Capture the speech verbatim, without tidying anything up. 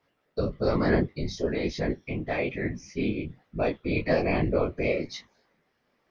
The permanent installation entitled Seed by Peter Randall Page.